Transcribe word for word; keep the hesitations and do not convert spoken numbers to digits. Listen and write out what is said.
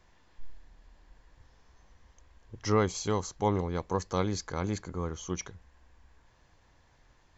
джой все вспомнил я просто алиска алиска говорю сучка